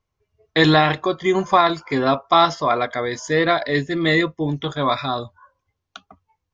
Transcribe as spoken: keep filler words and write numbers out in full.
El arco triunfal que da paso a la cabecera es de medio punto rebajado.